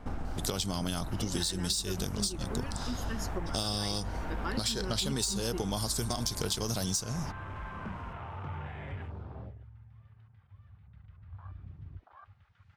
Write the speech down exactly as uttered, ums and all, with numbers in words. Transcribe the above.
říkal, že máme nějakou tu vizi, misi, tak vlastně jako uh, naše, naše mise je pomáhat firmám překračovat hranice.